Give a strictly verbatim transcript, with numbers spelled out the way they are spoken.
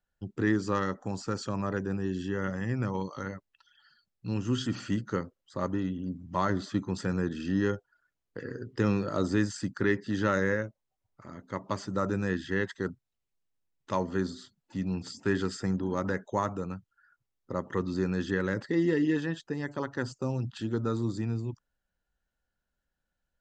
empresa concessionária de energia Enel é, não justifica, sabe? E bairros ficam sem energia. É, tem, às vezes se crê que já é a capacidade energética, talvez que não esteja sendo adequada, né, para produzir energia elétrica. E aí a gente tem aquela questão antiga das usinas